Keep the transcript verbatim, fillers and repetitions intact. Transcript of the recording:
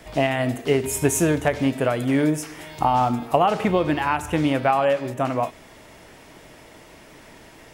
And it's the scissor technique that I use. Um, a lot of people have been asking me about it. We've done about